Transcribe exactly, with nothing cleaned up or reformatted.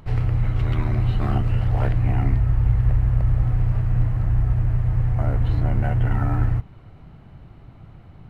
Sounds like him. I have to send that to her.